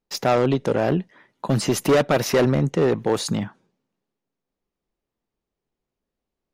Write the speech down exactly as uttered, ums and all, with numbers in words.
Estado litoral, consistía parcialmente de Bosnia.